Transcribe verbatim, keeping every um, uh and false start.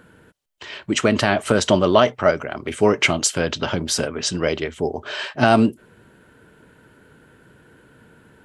which went out first on the Light programme before it transferred to the Home Service and Radio four. Um,